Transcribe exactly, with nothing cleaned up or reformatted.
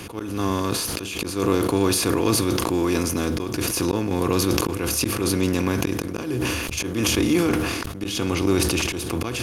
Прикольно з точки зору якогось розвитку, я не знаю, доти в цілому, розвитку гравців, розуміння мети і так далі, що більше ігор, більше можливості щось побачити.